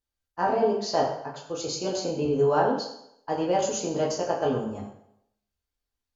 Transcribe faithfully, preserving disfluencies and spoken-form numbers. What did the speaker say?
Ha realitzat exposicions individuals a diversos indrets de Catalunya.